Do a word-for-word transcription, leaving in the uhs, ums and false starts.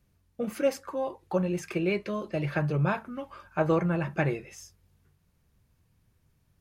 Un fresco con el esqueleto de Alejandro Magno adorna las paredes.